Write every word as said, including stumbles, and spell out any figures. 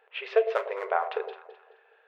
She said something about it.